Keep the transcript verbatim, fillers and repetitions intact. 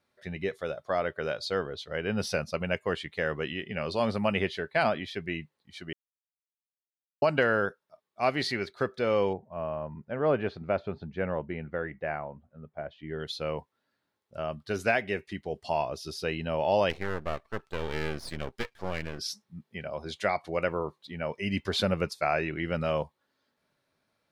to get for that product or that service, right? In a sense, I mean, of course you care, but you, you know, as long as the money hits your account, you should be, you should be. Wonder, obviously with crypto um, and really just investments in general being very down in the past year or so, um, does that give people pause to say, you know, all I hear about crypto is, you know, Bitcoin is, you know, has dropped whatever, you know, eighty percent of its value, even though